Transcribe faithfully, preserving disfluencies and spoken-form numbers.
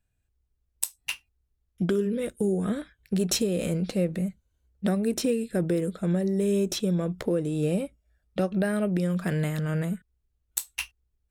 Dul me ua gitye i Entebbe dok gitye ki kabedo ka ma lee tye mapol iye dok dano bino ka nenone.